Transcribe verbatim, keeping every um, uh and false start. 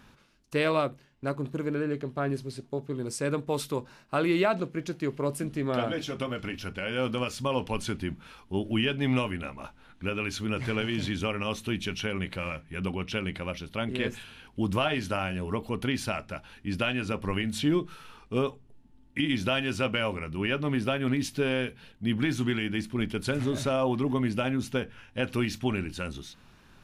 tela. Nakon prve nedelje kampanje smo se popili na sedam posto, ali je jadno pričati o procentima. Kad već o tome pričate, ajde da vas malo podsjetim. U, u jednim novinama, gledali smo i na televiziji Zorana Ostojića, čelnika, jednog od čelnika vaše stranke, yes. u dva izdanja, u roku od tri sata, izdanje za provinciju uh, i izdanje za Beograd. U jednom izdanju niste ni blizu bili da ispunite cenzus, a u drugom izdanju ste, eto, ispunili cenzus.